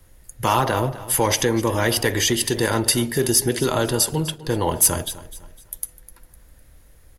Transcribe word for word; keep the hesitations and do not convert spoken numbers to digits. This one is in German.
Bader forschte im Bereich der Geschichte der Antike, des Mittelalters und der Neuzeit.